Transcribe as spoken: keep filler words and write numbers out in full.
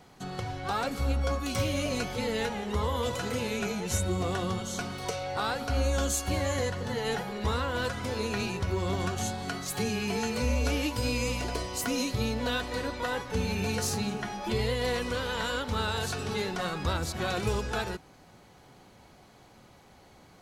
Άρχη που βγήκε ο Χριστός, Άγιος και πνευματικός, στη γη, στη γη να περπατήσει και να μας, και να μας καλοπαρτήσει.